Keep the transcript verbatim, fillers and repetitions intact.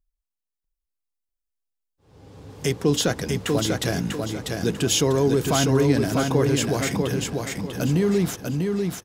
April second, twenty ten, the Tesoro Refinery in Anacortes, Washington. A nearly, a nearly